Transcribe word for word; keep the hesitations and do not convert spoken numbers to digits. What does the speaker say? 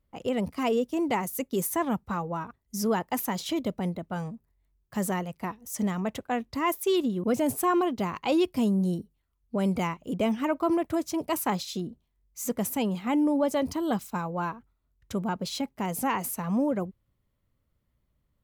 a irin kayayyakin da suke sarrafawa zuwa ƙasashe daban-daban. Kazalika suna matuƙar tasiri wajen samar da ayyukan yi, wanda idan har gwamnatocin ƙasashe suka sanya hannu wajen tallafawa, to babu shakka za a samu raguwa.